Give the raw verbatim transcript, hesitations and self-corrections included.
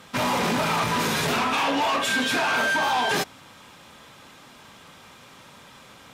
I want you to try to fall.